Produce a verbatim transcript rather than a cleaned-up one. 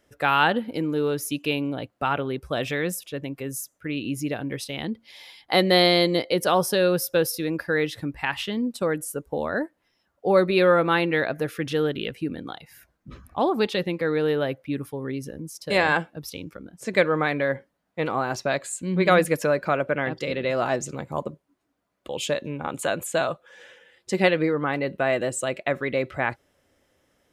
God in lieu of seeking like bodily pleasures, which I think is pretty easy to understand. And then it's also supposed to encourage compassion towards the poor or be a reminder of the fragility of human life. All of which I think are really like beautiful reasons to yeah. abstain from this. It's a good reminder in all aspects. Mm-hmm. We always get so like caught up in our Absolutely. day-to-day lives and like all the bullshit and nonsense. So to kind of be reminded by this like everyday practice